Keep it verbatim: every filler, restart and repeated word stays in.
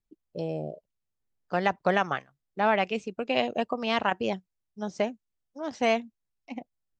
eh, con la, con la mano. La verdad que sí, porque es comida rápida. No sé, no sé.